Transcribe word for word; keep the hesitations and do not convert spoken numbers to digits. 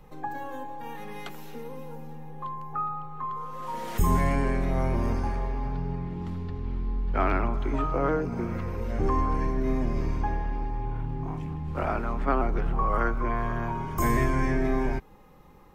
But I don't feel like it's working.